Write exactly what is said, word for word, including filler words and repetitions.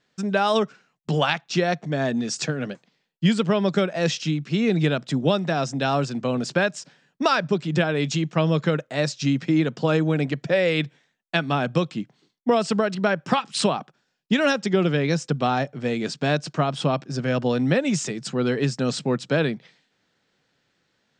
thousand dollars Blackjack Madness tournament. Use the promo code S G P and get up to one thousand dollars in bonus bets. MyBookie dot A G promo code S G P to play, win, and get paid at MyBookie. We're also brought to you by PropSwap. You don't have to go to Vegas to buy Vegas bets. PropSwap is available in many states where there is no sports betting.